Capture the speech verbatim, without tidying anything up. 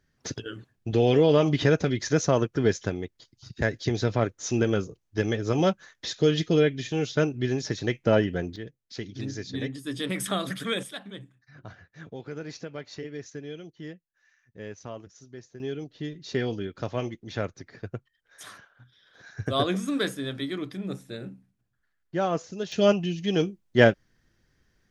Doğru olan bir kere tabii ki de sağlıklı beslenmek. Ya- Kimse farklısın demez demez ama psikolojik olarak düşünürsen birinci seçenek daha iyi bence. Şey ikinci Birin- Birinci seçenek. seçenek sağlıklı beslenmek. O kadar işte bak şey besleniyorum ki e, sağlıksız besleniyorum ki şey oluyor. Kafam gitmiş artık. Sağlıksız mı besleniyorsun? Peki rutin nasıl senin? Ya aslında şu an düzgünüm. Yani